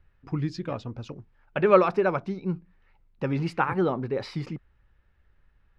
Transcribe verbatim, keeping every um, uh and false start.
politiker som person. Og det var jo også det, der var din, da vi lige snakkede om det der sidst lige.